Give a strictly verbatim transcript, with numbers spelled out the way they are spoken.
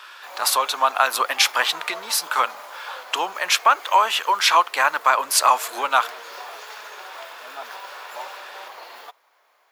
Das sollte man also entsprechend genießen können. Drum entspannt euch und schaut gerne bei uns auf Ruhr nach